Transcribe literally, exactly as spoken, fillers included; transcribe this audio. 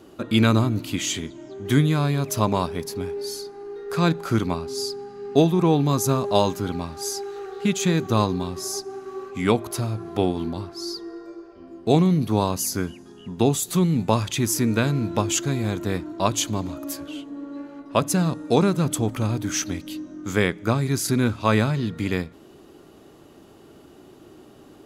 İnanan kişi dünyaya tamah etmez, kalp kırmaz, olur olmaza aldırmaz, hiçe dalmaz, yokta boğulmaz. Onun duası dostun bahçesinden başka yerde açmamaktır. Hatta orada toprağa düşmek ve gayrısını hayal bile